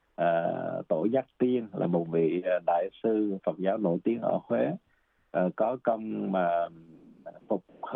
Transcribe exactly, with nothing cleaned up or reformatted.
uh, Tổ Giác Tiên, là một vị đại sư Phật giáo nổi tiếng ở Huế, uh, có công mà phục